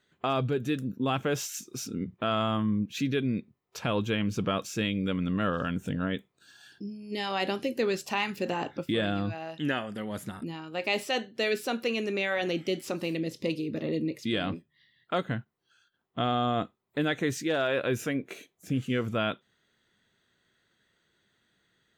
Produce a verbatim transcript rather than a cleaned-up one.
Uh, but did Lapis, um, she didn't tell James about seeing them in the mirror or anything, right? No, I don't think there was time for that before yeah. you... Uh, no, there was not. No, like I said, there was something in the mirror and they did something to Miss Piggy, but I didn't explain. Yeah. Okay. Uh, in that case, yeah, I, I think thinking of that